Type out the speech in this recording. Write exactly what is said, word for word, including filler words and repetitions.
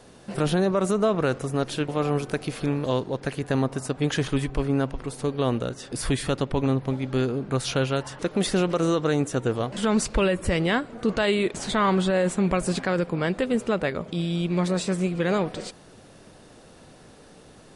Wrażenie bardzo dobre, to znaczy uważam, że taki film o, o takiej tematyce większość ludzi powinna po prostu oglądać. Swój światopogląd mogliby rozszerzać. Tak myślę, że bardzo dobra inicjatywa. Używam z polecenia. Tutaj słyszałam, że są bardzo ciekawe dokumenty, więc dlatego. I można się z nich wiele nauczyć.